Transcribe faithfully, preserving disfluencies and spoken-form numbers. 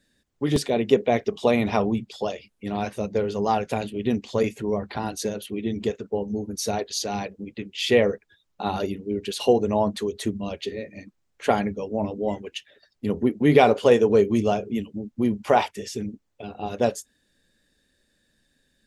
we just got to get back to playing how we play. You know, I thought there was a lot of times we didn't play through our concepts. We didn't get the ball moving side to side. We didn't share it. Uh, you know, we were just holding on to it too much and, and trying to go one-on-one, which, you know, we, we got to play the way we like, you know, we practice. And uh, uh, that's,